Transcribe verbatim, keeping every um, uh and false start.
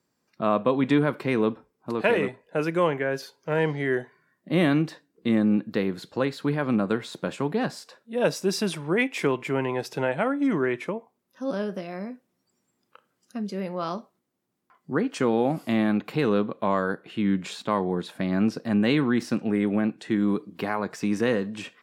Uh, but we do have Caleb. Hello, hey, Caleb. Hey, how's it going, guys? I am here. And in Dave's place, we have another special guest. Yes, this is Rachel joining us tonight. How are you, Rachel? Hello there. I'm doing well. Rachel and Caleb are huge Star Wars fans, and they recently went to Galaxy's Edge